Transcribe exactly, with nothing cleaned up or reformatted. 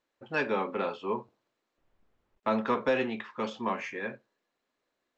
Następnego obrazu pan Kopernik w kosmosie